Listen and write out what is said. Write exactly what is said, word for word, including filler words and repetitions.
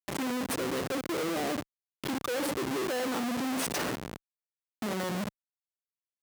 And so like, okay, yeah, keep ghosting me then, I'm ghost. Um,